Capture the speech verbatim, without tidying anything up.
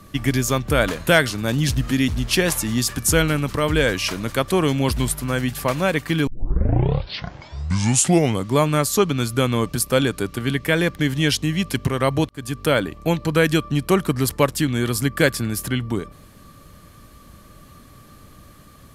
и горизонтали. Также на нижней передней части есть специальная направляющая, на которую можно установить фонарик или Безусловно, главная особенность данного пистолета — это великолепный внешний вид и проработка деталей. Он подойдет не только для спортивной и развлекательной стрельбы,